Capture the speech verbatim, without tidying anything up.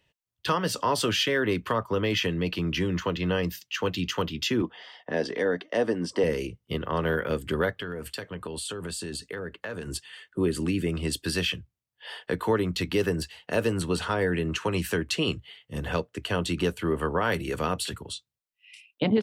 Thomas also shared a proclamation making June twenty-ninth, twenty twenty-two as Eric Evans Day in honor of Director of Technical Services Eric Evans, who is leaving his position. According to Githens, Evans was hired in twenty thirteen and helped the county get through a variety of obstacles. In his